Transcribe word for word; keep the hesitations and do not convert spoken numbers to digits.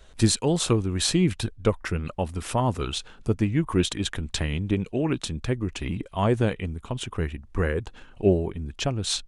'Tis also the received doctrine of the Fathers that the Eucharist is contained in all its integrity either in the consecrated bread or in the chalice,